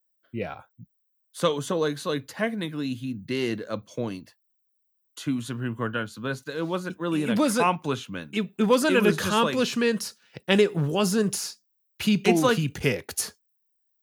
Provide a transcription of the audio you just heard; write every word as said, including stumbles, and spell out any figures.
Yeah. So, so like, so like, technically, he did appoint two Supreme Court judges, but it wasn't really an it wasn't, accomplishment. It, it wasn't it an was accomplishment, like, and it wasn't people like, he picked.